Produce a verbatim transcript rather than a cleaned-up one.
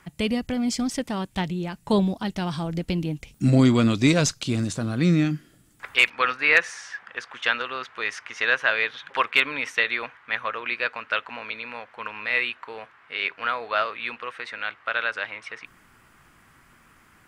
materia de prevención se trataría como al trabajador dependiente. Muy buenos días, ¿quién está en la línea? Eh, buenos días, escuchándolos pues quisiera saber por qué el ministerio mejor obliga a contar como mínimo con un médico, eh, un abogado y un profesional para las agencias.